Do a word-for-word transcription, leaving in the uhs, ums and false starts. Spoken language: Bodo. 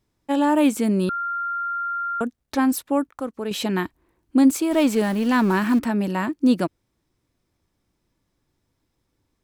केराला रायजोनि र'ड ट्रान्सप'र्ट कर्प'रेसनआ मोनसे रायजोआरि लामा हान्थामेला निगम।